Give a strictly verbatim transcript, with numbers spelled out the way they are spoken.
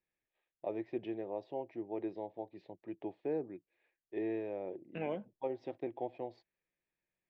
Avec cette génération, tu vois des enfants qui sont plutôt faibles et euh, ils Ouais. n'ont pas une certaine confiance.